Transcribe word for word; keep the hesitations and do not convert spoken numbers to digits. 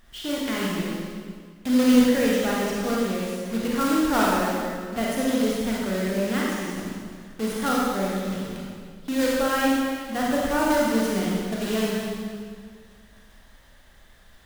She is angry, and when encouraged by his courtiers with the common proverb that such a distemper is a maximism, was held for a king, he replied that the proverb was meant of a young